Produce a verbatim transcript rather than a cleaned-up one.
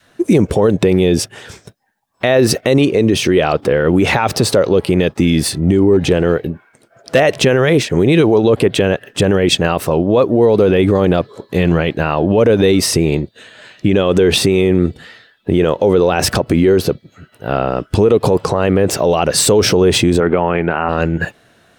The important thing is, as any industry out there, we have to start looking at these newer gener that generation. We need to look at gen Generation Alpha. What world are they growing up in right now? What are they seeing? You know, they're seeing, you know, over the last couple of years, the uh, political climates, a lot of social issues are going on.